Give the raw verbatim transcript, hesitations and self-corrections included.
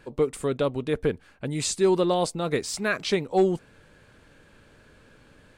booked for a double dipping, and you steal the last nugget, snatching all